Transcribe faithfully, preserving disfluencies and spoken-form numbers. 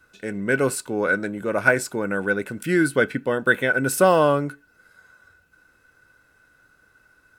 in middle school, and then you go to high school and are really confused why people aren't breaking out into song.